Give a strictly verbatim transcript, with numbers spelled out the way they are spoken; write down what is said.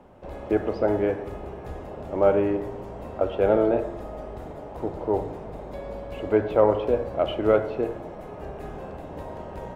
ये प्रसंगे हमारी आ चैनल ने खूब खूब शुभेच्छाओं है, आशीर्वाद है।